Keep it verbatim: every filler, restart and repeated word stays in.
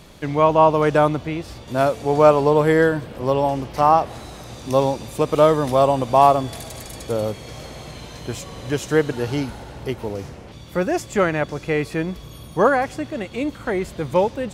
And weld all the way down the piece? No, we'll weld a little here, a little on the top, a little, flip it over and weld on the bottom to just distribute the heat equally. For this joint application, we're actually going to increase the voltage